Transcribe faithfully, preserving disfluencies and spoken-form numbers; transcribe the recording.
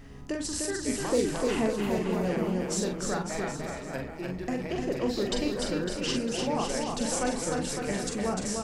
There's a certain trait of having a woman, said Crockett, and if it overtakes her, she is lost to ciphers and to us.